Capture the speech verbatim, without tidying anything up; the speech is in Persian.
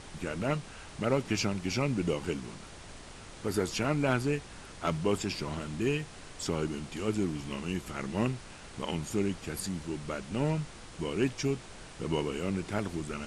کردن مرا کشان کشان به داخل بردند. پس از چند لحظه عباس شاهنده صاحب امتیاز روزنامه فرمان و عنصر کثیف و بدنام وارد شد و با بیان تلخ و